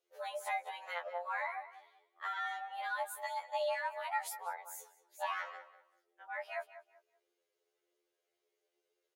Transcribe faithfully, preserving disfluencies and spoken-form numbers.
Like start doing that more. Um, you know, it's the, the year of winter sports. So yeah, we're here.